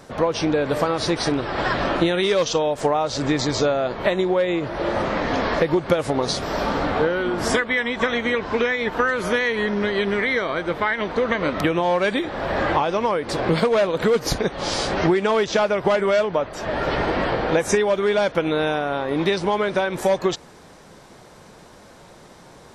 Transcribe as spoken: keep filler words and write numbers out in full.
Approaching the, the final six in, in Rio, so for us this is uh, anyway a good performance. Uh, Serbia and Italy will play first day in, in Rio at the final tournament. You know already? I don't know it. Well, good. We know each other quite well, but let's see what will happen. Uh, in this moment I'm focused